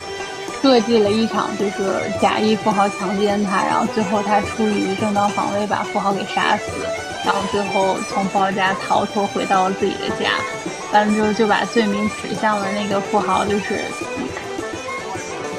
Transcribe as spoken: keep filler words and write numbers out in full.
设计了一场就是假意富豪强奸他，然后最后他出于正当防卫把富豪给杀死，然后最后从富豪家逃脱回到了自己的家，完了之后就把罪名指向了那个富豪，就是